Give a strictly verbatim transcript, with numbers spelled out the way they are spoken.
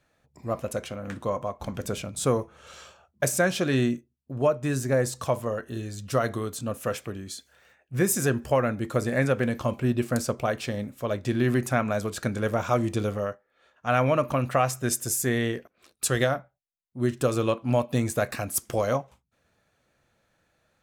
wrap that section and we'll go about competition. So essentially what these guys cover is dry goods, not fresh produce. This is important because it ends up being a completely different supply chain for like delivery timelines, what you can deliver, how you deliver. And I want to contrast this to say Trigger, which does a lot more things that can spoil.